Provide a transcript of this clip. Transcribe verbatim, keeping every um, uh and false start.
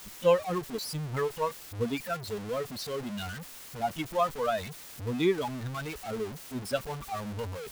উত্তৰ আৰু পশ্চিম ভাৰতত হোলিকাক জ্বলোৱাৰ পিছৰ দিনাৰ ৰাতিপুৱাৰ পৰাই হোলীৰ ৰং ধেমালি আৰু উদযাপন আৰম্ভ হয়।